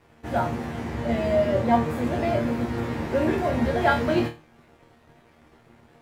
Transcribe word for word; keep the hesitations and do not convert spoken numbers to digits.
e, yaptırdı ve ömrü boyunca da yapmayı